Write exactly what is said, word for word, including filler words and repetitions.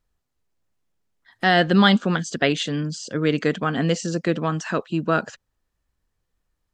Uh, the mindful masturbation's a really good one, and this is a good one to help you work